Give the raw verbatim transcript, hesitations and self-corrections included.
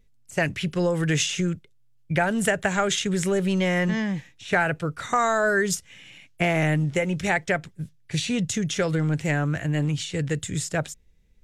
sent people over to shoot guns at the house she was living in, mm. shot up her cars. And then he packed up, because she had two children with him, and then she had the two steps.